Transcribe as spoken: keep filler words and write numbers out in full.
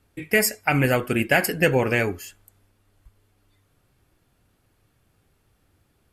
Conflictes amb les autoritats de Bordeus.